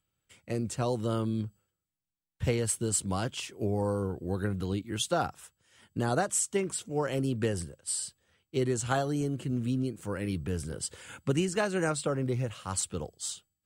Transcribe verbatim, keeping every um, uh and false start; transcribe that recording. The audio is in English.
and tell them, pay us this much or we're going to delete your stuff. Now, that stinks for any business. It is highly inconvenient for any business. But these guys are now starting to hit hospitals.